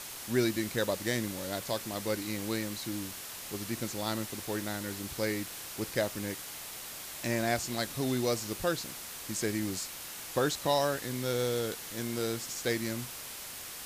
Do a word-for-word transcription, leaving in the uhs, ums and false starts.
really didn't care about the game anymore. And I talked to my buddy Ian Williams, who was a defensive lineman for the forty-niners and played with Kaepernick, and asked him like who he was as a person. He said he was first car in the in the stadium,